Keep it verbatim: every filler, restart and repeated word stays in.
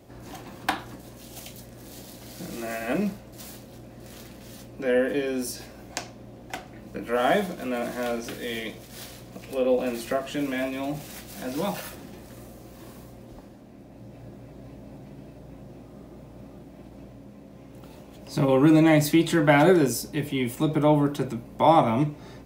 And then there is the drive, and then it has a little instruction manual as well. So a really nice feature about it is if you flip it over to the bottom,